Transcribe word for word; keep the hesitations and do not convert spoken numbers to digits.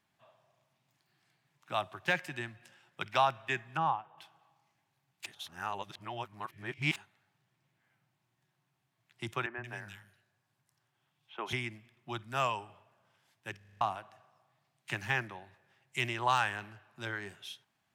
God protected him, but God did not. He put him in there so he would know that God can handle any lion there is.